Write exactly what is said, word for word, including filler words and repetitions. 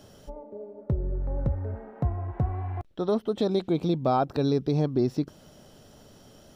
तो दोस्तों चलिए क्विकली बात कर लेते हैं बेसिक